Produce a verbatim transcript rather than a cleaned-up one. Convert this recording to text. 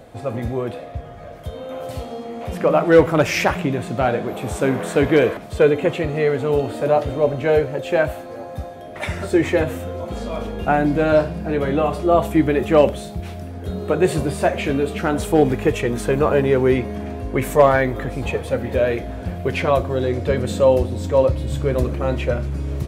It's lovely wood. It's got that real kind of shackiness about it, which is so, so good. So the kitchen here is all set up with Rob and Joe, head chef, sous chef, and uh, anyway, last, last few minute jobs. But this is the section that's transformed the kitchen. So not only are we, we frying, cooking chips every day, we're char grilling Dover soles and scallops and squid on the plancha.